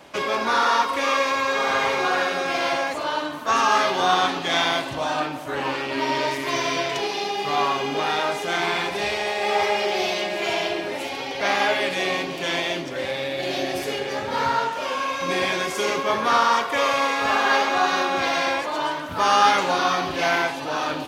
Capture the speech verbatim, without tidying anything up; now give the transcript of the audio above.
Supermarket, buy one, get one free. From Wells and Inn, buried in Cambridge. Near the supermarket, buy one, get one.